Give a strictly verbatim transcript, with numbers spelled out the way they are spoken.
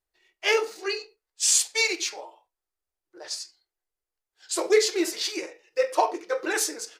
every spiritual blessing. So which means here, the topic, the blessings